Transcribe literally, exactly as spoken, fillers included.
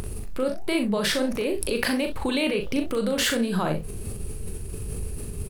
প্রত্যেক বসন্তে এখানে ফুলের একটি প্রদর্শনী হয়।